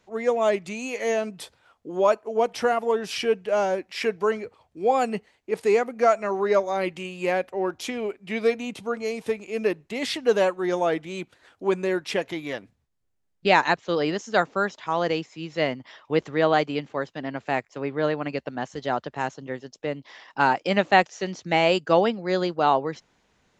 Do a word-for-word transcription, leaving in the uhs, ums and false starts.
Real I D and what what travelers should uh, should bring. One, if they haven't gotten a Real I D yet, or two, do they need to bring anything in addition to that Real I D when they're checking in? Yeah, absolutely. This is our first holiday season with Real I D enforcement in effect. So we really want to get the message out to passengers. It's been uh, in effect since May, going really well. We're